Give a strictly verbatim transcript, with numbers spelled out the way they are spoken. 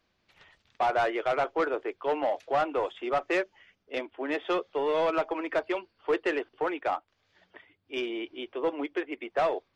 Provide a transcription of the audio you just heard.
para llegar a acuerdos de cómo, cuándo se iba a hacer. En Funeso toda la comunicación fue telefónica y, y todo muy precipitado.